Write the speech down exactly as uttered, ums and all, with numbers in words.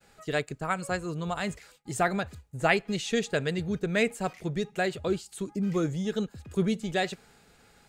direkt getan. Das heißt also Nummer eins, ich sage mal, seid nicht schüchtern. Wenn ihr gute Mates habt, probiert gleich euch zu involvieren. Probiert die gleiche